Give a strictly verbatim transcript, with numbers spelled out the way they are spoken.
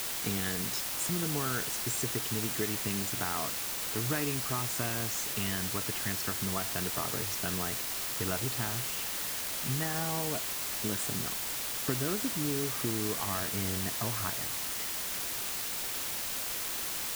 and some of the more specific nitty-gritty things about the writing process and what the transfer from the West End to Broadway has been like. We love you, Tash. Now, listen though. For those of you who are in Ohio,